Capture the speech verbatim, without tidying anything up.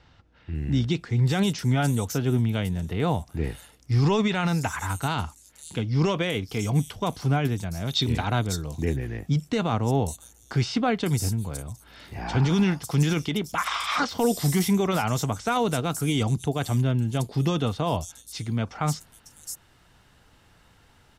음. 근데 이게 굉장히 중요한 역사적 의미가 있는데요. 네. 유럽이라는 나라가 그러니까 유럽에 이렇게 영토가 분할되잖아요. 지금 네. 나라별로. 네네네. 이때 바로 그 시발점이 되는 거예요. 야. 전지군 군주들끼리 막 서로 국교신고로 나눠서 막 싸우다가 그게 영토가 점점 점점 굳어져서 지금의 프랑스